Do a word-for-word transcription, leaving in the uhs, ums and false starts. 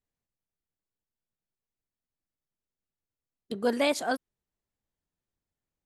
الجلاش قصدي.